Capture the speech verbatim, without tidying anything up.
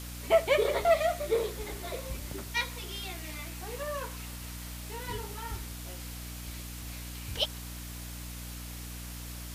Sige yan na. Ayun. Kaya lalo ka.